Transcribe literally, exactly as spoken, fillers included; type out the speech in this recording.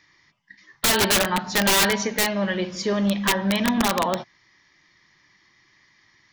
A livello nazionale si tengono elezioni almeno una volta